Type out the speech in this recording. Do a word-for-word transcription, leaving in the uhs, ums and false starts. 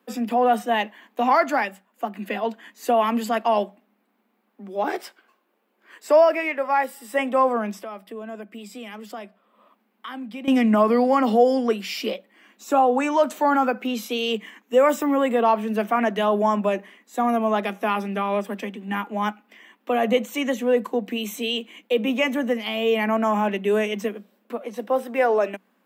and told us that the hard drive fucking failed. So I'm just like, oh, what? So I'll get your device synced over and stuff to another P C. And I'm just like, I'm getting another one? Holy shit. So we looked for another P C. There were some really good options. I found a Dell one, but some of them were like a thousand dollars, which I do not want. But I did see this really cool P C. It begins with an A, and I don't know how to do it. It's a, it's supposed to be a Lenovo.